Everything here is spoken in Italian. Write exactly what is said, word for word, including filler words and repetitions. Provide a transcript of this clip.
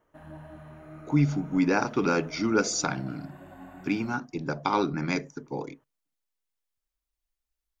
Qui fu guidato da Jules Simon prima e da Paul Nemeth poi.